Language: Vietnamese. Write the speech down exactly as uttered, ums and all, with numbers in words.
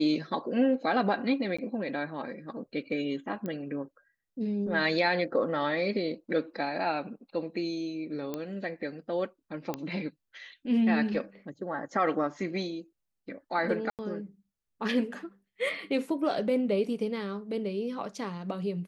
Thì họ cũng quá là bận ấy, nên mình cũng không thể đòi hỏi họ kề kề sát mình được. Mà Ừm. yeah, như cậu nói thì được cái là công ty lớn, danh tiếng tốt, văn phòng đẹp. Thế là kiểu Ừm. nói chung là cho được vào xê vê kiểu oai hơn Đúng cóc rồi. luôn. Oan có. Nhưng phúc lợi bên đấy thì thế nào? Bên đấy họ trả bảo hiểm